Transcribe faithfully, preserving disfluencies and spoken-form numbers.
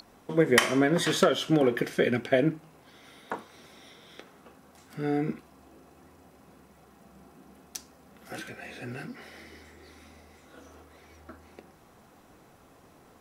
with you. I mean, this is so small it could fit in a pen. Um, let's get these in then.